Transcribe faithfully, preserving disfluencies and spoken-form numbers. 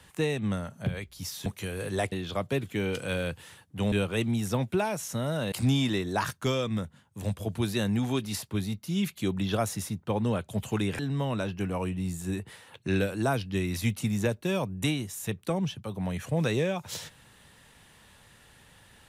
thèmes euh, qui sont que la, je rappelle que euh, donc remise en place, hein, C N I L et l'Arcom vont proposer un nouveau dispositif qui obligera ces sites porno à contrôler réellement l'âge de leur l'âge des utilisateurs dès septembre. Je ne sais pas comment ils feront d'ailleurs.